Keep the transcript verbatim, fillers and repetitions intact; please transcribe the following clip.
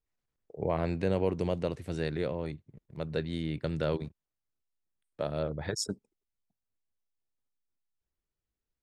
وعندنا برضو مادة لطيفة زي الاي اي. المادة دي جامدة قوي. فبحس